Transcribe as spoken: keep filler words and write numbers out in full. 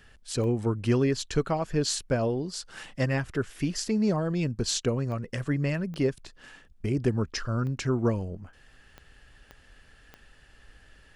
So Virgilius took off his spells, and after feasting the army and bestowing on every man a gift, bade them return to Rome.